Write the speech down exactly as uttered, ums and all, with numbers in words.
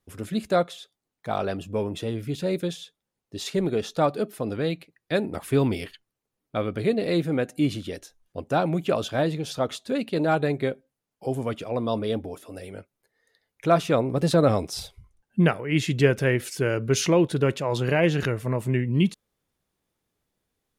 over de vliegtax, K L M's Boeing zeven vier zeven's, de schimmige start-up van de week en nog veel meer. Maar we beginnen even met EasyJet, want daar moet je als reiziger straks twee keer nadenken over wat je allemaal mee aan boord wil nemen. Klaas-Jan, wat is aan de hand? Nou, EasyJet heeft uh, besloten dat je als reiziger vanaf nu niet